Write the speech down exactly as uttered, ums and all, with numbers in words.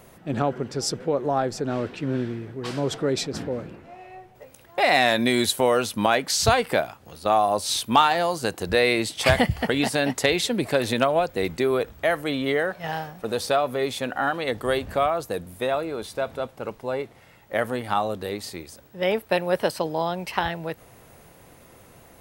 and helping to support lives in our community. We're most gracious for it. And News four's Mike Syka was all smiles at today's check presentation because you know what? They do it every year yeah. for the Salvation Army, a great cause. That value has stepped up to the plate every holiday season. They've been with us a long time with